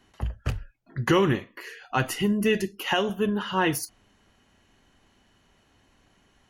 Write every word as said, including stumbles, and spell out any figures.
Gonick attended Kelvin High School.